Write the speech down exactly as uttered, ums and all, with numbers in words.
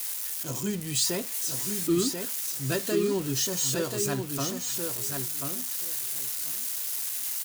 Rue du sept, rue du sept, bataillon de chasseurs alpins.